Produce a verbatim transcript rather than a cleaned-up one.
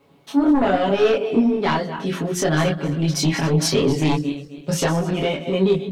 formare gli alti funzionari pubblici francesi, possiamo dire l'élite.